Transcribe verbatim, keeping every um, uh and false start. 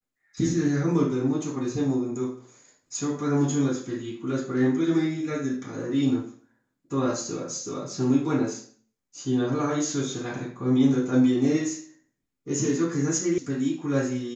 Sí, se dejan volver mucho por ese mundo. Eso pasa mucho en las películas. Por ejemplo, yo me vi las del Padrino. Todas, todas, todas. Son muy buenas. Si no la has visto, se la recomiendo. También es, es eso, que esas series, películas y